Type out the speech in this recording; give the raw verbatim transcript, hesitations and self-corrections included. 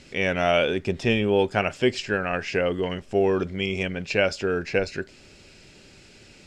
and uh, the continual kind of fixture in our show going forward with me, him, and Chester. Chester